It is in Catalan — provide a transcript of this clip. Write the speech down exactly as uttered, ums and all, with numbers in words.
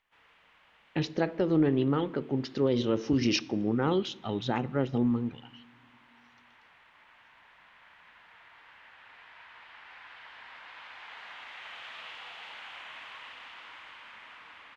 Es tracta d'un animal que construeix refugis comunals als arbres del manglar.